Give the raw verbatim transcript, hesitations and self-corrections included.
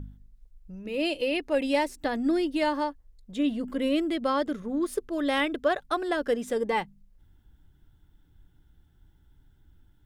में एह् पढ़ियै सटन्न होई गेआ हा जे यूक्रेन दे बाद रूस पोलैंड पर हमला करी सकदा ऐ।